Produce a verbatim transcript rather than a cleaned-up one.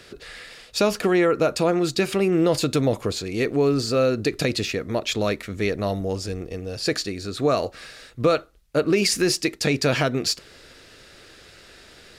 South Korea at that time was definitely not a democracy. It was a dictatorship, much like Vietnam was in, in the sixties as well. But at least this dictator hadn't...